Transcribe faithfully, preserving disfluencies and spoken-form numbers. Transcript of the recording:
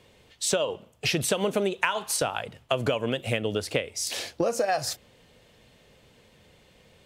So, should someone from the outside of government handle this case? Let's ask